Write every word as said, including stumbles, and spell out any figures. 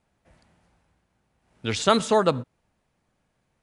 There's some sort of